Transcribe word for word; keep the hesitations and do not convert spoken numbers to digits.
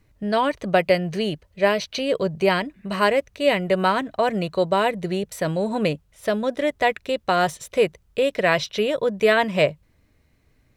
North button द्वीप राष्ट्रीय उद्यान भारत के अंडमान और निकोबार द्वीप समूह में समुद्र तट के पास स्थित एक राष्ट्रीय उद्यान है।